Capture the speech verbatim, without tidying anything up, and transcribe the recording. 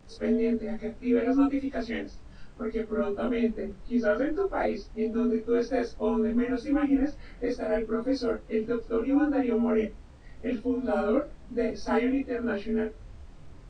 pendiente a que active las notificaciones, porque prontamente, quizás en tu país, en donde tú estés o donde menos imagines, estará el profesor, el doctor Iván Darío Moreno, el fundador de Zion International.